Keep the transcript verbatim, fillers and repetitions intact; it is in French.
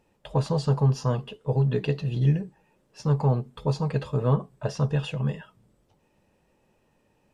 trois cent cinquante-cinq route de Quetteville, cinquante, trois cent quatre-vingts à Saint-Pair-sur-Mer